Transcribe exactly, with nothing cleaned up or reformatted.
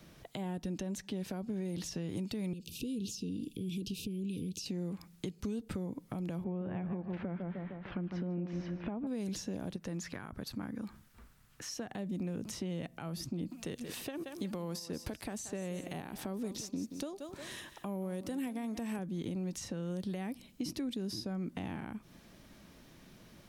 Er den danske fagbevægelse inddøende bevægelse, og har de faglige aktive et bud på, om der overhovedet er håb for fremtidens fagbevægelse og det danske arbejdsmarked? Så er vi nået til afsnit fem i vores podcastserie Er fagbevægelsen død? Og den her gang, der har vi inviteret Lærke i studiet, som er